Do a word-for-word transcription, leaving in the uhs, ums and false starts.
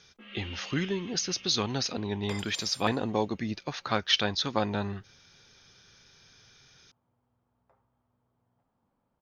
Im Frühling ist es besonders angenehm, durch das Weinanbaugebiet auf Kalkstein zu wandern.